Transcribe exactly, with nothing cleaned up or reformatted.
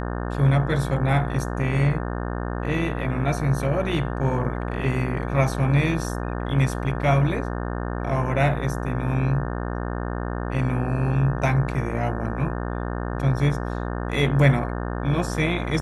que una persona esté eh, en un ascensor y por eh, razones inexplicables ahora esté en un, en un tanque de agua, ¿no? Entonces, eh, bueno, no sé,